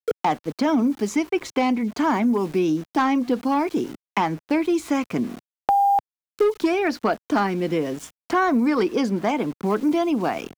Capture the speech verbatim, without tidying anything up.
At the tone, Pacific Standard Time will be time to party and thirty seconds. Who cares what time it is? Time really isn't that important anyway.